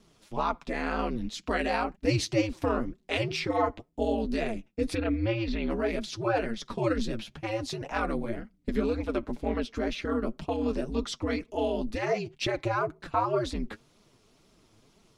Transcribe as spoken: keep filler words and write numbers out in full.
flop down and spread out, they stay firm and sharp all day. It's an amazing array of sweaters, quarter zips, pants, and outerwear. If you're looking for the performance dress shirt or polo that looks great all day, check out Collars and